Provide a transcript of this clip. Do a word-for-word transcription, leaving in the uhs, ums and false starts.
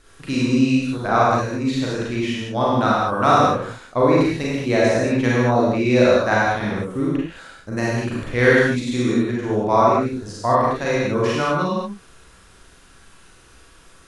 he leaves without the least hesitation one nut for another, are we to think he has any general idea of that kind of fruit, and that he compares these two individual bodies with his archetype notion of them?